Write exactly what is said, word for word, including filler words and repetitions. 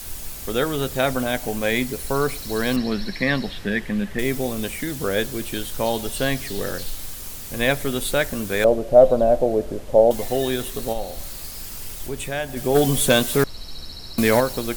For there was a tabernacle made, the first wherein was the candlestick, and the table, and the shewbread, which is called the sanctuary. And after the second veil, the tabernacle which is called the holiest of all, which had the golden censer, and the ark of the